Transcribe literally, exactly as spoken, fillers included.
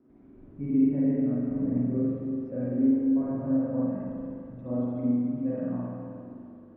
He decided not to negotiate, sadly, on her opponent, George P. Milleranno.